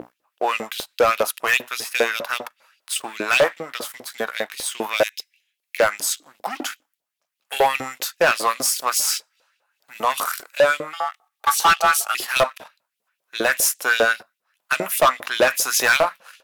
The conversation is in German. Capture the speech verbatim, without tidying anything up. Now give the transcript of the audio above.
Und da das Projekt, was ich da gerade habe, zu leiten, das funktioniert eigentlich soweit ganz gut. Und ja, sonst was noch ähm, passiert ist. Ich habe letzte, Anfang letztes Jahr